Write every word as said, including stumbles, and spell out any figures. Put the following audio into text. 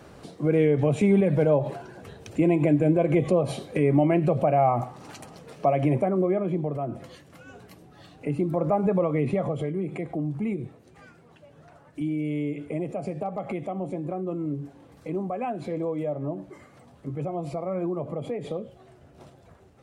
breve posible, pero tienen que entender que estos eh, momentos para, para quien está en un gobierno es importante. Es importante por lo que decía José Luis, que es cumplir. Y en estas etapas que estamos entrando en, en un balance del gobierno, empezamos a cerrar algunos procesos